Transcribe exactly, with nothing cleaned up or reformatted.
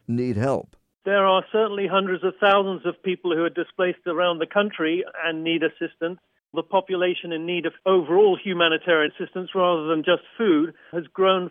need help. There are certainly hundreds of thousands of people who are displaced around the country and need assistance. The population in need of overall humanitarian assistance rather than just food has grown